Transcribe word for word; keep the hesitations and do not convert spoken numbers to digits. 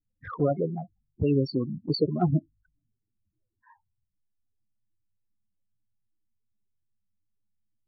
de jugarle mal de su, de su hermano.